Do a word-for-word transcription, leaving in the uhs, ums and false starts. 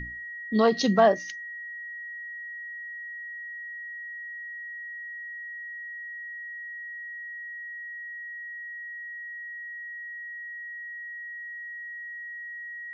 Noite Bus.